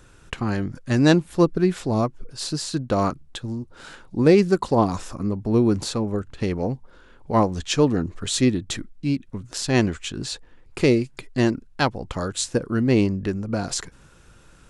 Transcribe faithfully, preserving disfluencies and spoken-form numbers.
time, and then Flippity-Flop assisted Dot to lay the cloth on the blue and silver table, while the children proceeded to eat of the sandwiches, cake, and apple tarts that remained in the basket.